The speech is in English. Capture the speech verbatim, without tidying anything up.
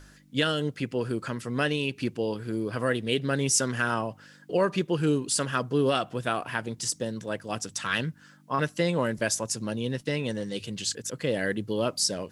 young, people who come from money, people who have already made money somehow, or people who somehow blew up without having to spend like lots of time on a thing or invest lots of money in a thing. And then they can just, it's okay, I already blew up, so